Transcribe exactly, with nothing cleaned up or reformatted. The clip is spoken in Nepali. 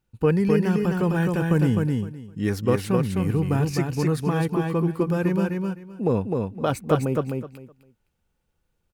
पनिले नाफा कमाए तापनि यस वर्ष मेरो वार्षिक बोनसमा आएको कमीको बारेमा म वास्तवमै